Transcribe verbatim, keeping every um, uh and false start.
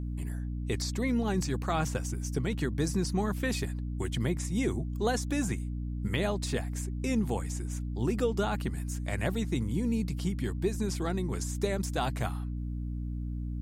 It streamlines your processes to make your business more efficient, which makes you less busy. Mail checks, invoices, legal documents, and everything you need to keep your business running with Stamps dot com.